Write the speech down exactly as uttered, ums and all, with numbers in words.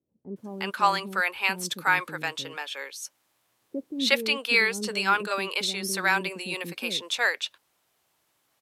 and calling for enhanced crime prevention measures. Shifting gears to the ongoing issues surrounding the Unification Church,